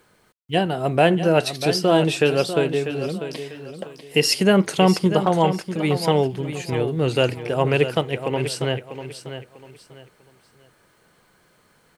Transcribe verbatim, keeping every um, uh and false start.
Yani a ben de açıkçası aynı şeyler söyleyebilirim. Eskiden Trump'ın daha mantıklı bir insan olduğunu düşünüyordum. Özellikle Amerikan ekonomisine